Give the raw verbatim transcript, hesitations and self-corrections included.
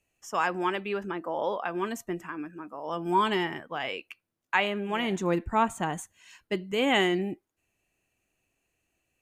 So I want to be with my goal. I want to spend time with my goal. I want to like, I want to yeah. enjoy the process. But then